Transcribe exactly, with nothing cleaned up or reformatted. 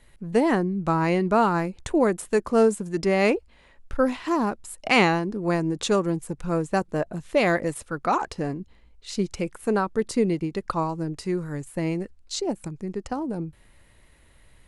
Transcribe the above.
Then, by and by, towards the close of the day, perhaps, and when the children suppose that the affair is forgotten, she takes an opportunity to call them to her, saying that she has something to tell them.